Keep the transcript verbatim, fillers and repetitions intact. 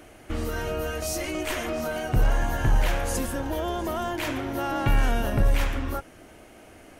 She's a woman in my life.